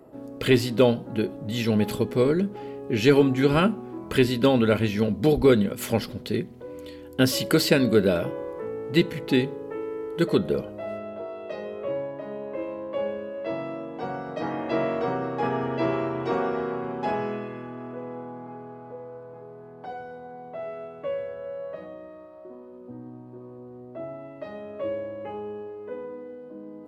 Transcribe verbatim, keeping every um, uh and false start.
président de Dijon Métropole, Jérôme Durin, président de la région Bourgogne-Franche-Comté, ainsi qu'Océane Godard, députée de Côte-d'Or.